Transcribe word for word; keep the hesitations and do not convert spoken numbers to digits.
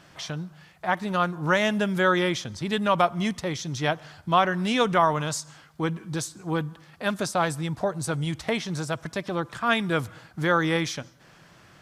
acting on random variations. He didn't know about mutations yet. Modern neo-Darwinists would, dis, would emphasize the importance of mutations as a particular kind of variation.